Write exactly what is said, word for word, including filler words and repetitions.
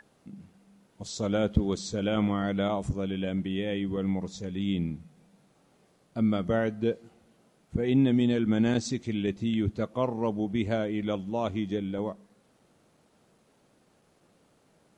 والصلاة والسلام على أفضل الأنبياء والمرسلين. أما بعد، فإن من المناسك التي يتقرب بها إلى الله جل وعلا